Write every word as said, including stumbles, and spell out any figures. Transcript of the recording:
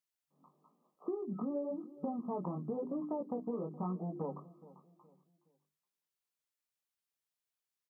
This grey pentagon dey inside purple rectangle box.